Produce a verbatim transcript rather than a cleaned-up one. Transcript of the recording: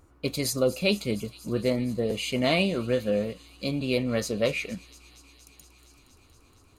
It is located within the Cheyenne River Indian Reservation.